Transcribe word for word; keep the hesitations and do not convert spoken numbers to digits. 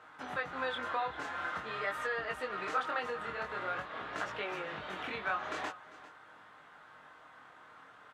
Tudo feito no mesmo copo e essa é sem dúvida. Gosto também da desidratadora, acho que é incrível.